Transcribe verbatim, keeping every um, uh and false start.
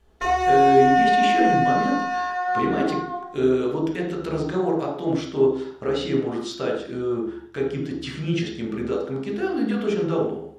Есть еще один момент, понимаете, вот этот разговор о том, что Россия может стать каким-то техническим придатком Китая, он идет очень давно.